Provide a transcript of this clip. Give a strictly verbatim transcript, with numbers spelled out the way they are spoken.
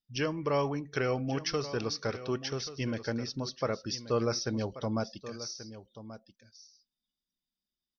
John Browning creó muchos de los cartuchos y mecanismos para pistolas semiautomáticas.